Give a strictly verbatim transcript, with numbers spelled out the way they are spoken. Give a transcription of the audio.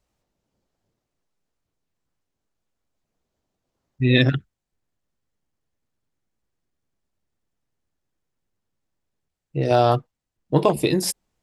Ja. Ja. Und auch für Insta.